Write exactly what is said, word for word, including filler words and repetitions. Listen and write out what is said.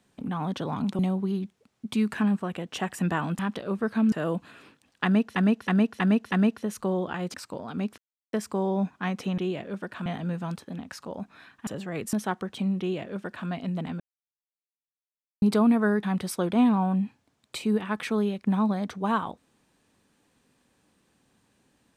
acknowledge along the way. You know, we do kind of like a checks and balance have to overcome. So I make, I make, I make, I make, I make this goal. I take goal. I make this goal. I attain it. I overcome it. I move on to the next goal. It says, right, it's this opportunity. I overcome it. And then I move. We don't ever have time to slow down to actually acknowledge, wow,